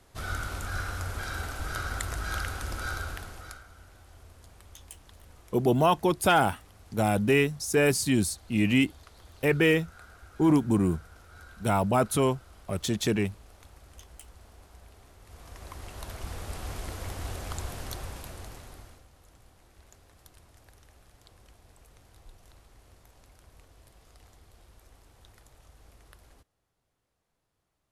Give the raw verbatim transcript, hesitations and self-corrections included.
Okpomọkụ taa ga-adị Celsius iri ebe urukpuru ga-agbatụ ọchịchịrị.